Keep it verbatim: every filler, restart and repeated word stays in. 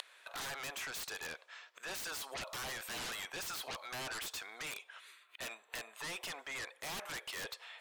I'm interested in. This is what I value. This is what matters to me. And, and they can be an advocate